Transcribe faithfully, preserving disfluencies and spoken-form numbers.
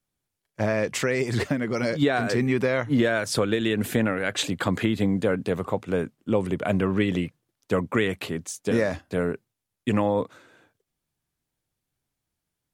uh, trade kind of going to yeah, continue there? Yeah, so Lily and Finn are actually competing. They're, they have a couple of lovely, and they're really, they're great kids. They're, yeah. They're, you know,